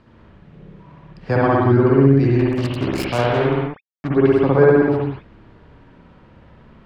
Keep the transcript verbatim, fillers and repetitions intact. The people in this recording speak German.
Hermann Göring wählte die Entscheidung über die Verwendung